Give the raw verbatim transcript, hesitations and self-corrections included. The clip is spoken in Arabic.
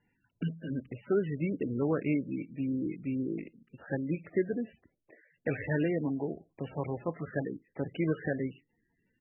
السيرولوجي دي اللي هو ايه بي بي بي بتخليك تدرس الخلية من جوه، تصرفات الخلية، تركيب الخلية،